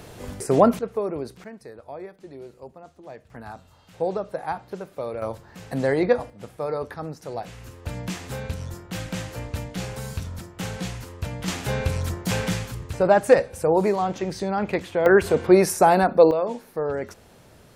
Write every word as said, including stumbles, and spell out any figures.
So once the photo is printed, all you have to do is open up the LifePrint app, hold up the app to the photo, and there you go. The photo comes to life. So that's it. So we'll be launching soon on Kickstarter, so please sign up below for